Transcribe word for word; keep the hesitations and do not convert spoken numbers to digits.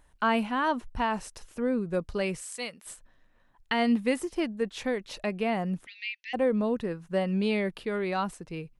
I have passed through the place since, and visited the church again from a better motive than mere curiosity.